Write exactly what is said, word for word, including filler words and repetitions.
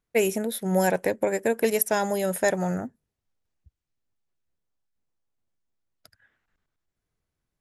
prediciendo su muerte, porque creo que él ya estaba muy enfermo, ¿no?